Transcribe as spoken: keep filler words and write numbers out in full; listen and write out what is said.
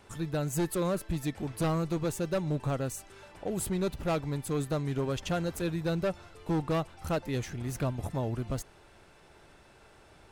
მხრიდან ზეწონას, ფიზიკურ ძალადობასა და მუქარას. უსმინოთ ფრაგმენტს ოზდან მიროვას ჩანაწერიდან და გოგა ხატიაშვილის გამოხმაურებას.